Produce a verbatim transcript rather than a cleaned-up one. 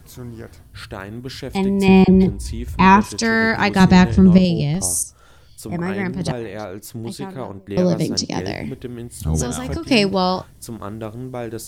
And then after I got back from Vegas, and my grandpa died, I found out we were living together. Oh, wow. So I was like, okay, well,